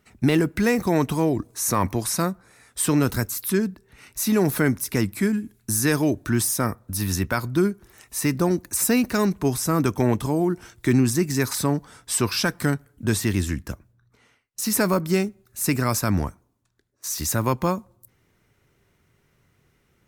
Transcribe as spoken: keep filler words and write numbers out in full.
Mais le plein contrôle, cent pour cent, sur notre attitude, si l'on fait un petit calcul, zéro plus cent divisé par deux, c'est donc cinquante pour cent de contrôle que nous exerçons sur chacun de ces résultats. Si ça va bien, c'est grâce à moi. Si ça va pas,